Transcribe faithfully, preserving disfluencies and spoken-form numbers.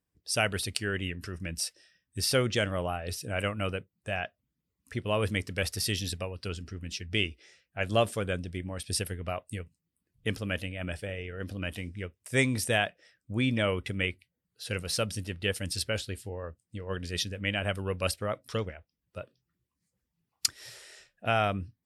cybersecurity improvements is so generalized, and I don't know that that people always make the best decisions about what those improvements should be. I'd love for them to be more specific about, you know, implementing M F A or implementing, you know, things that we know to make sort of a substantive difference, especially for, you know, organizations that may not have a robust pro- program. But um,